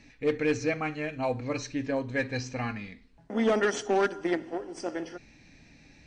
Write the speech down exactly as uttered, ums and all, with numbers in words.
е преземање на обврските од двете страни. We underscored the importance of inter-